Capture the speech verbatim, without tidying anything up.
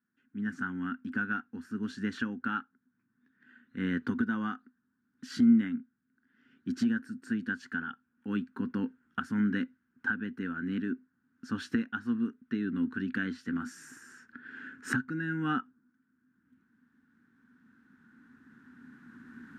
皆さんはいかがお過ごしでしょうか。えー、徳田は新年いちがつついたちから甥っ子と遊んで食べては寝る、そして遊ぶっていうのを繰り返してます。昨年は